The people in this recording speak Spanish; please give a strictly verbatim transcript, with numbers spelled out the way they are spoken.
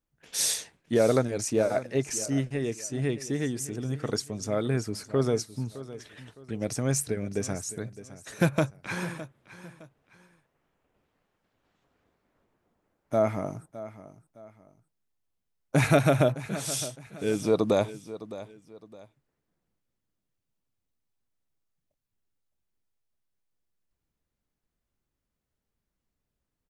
Y ahora la universidad exige y exige y exige y usted es el único responsable de sus cosas. Mm. Primer semestre, un desastre. Ajá. Es verdad.